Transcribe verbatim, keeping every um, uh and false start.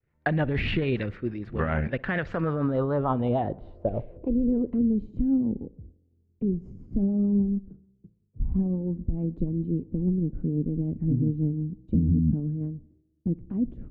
another shade of who these women right. are. They kind of, some of them, they live on the edge. So. And you know, and the show is so held by Jenji, the woman who created it, her mm-hmm. vision, Jenji Kohan. Like, I